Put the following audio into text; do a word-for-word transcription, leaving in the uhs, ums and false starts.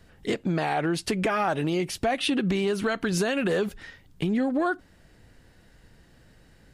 It matters to God, and he expects you to be his representative in your work.